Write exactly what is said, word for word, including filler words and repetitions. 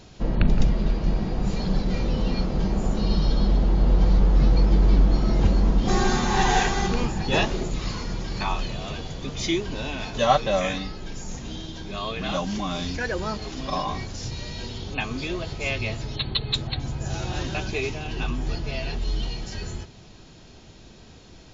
Chết. Trời ơi, chút xíu nữa. Chết rồi. Rồi đó. Đụng rồi. Có đụng không? Có. Nằm dưới bánh xe kìa. Taxi đó nằm bánh xe đó.